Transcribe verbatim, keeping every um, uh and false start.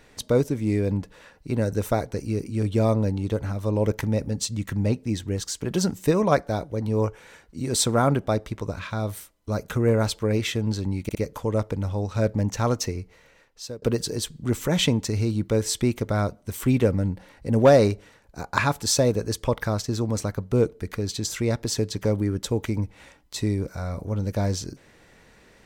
It's both of you, and you know the fact that you, you're young and you don't have a lot of commitments and you can make these risks, but it doesn't feel like that when you're you're surrounded by people that have like career aspirations and you get caught up in the whole herd mentality. So, but it's it's refreshing to hear you both speak about the freedom, and in a way, I have to say that this podcast is almost like a book, because just three episodes ago we were talking to uh, one of the guys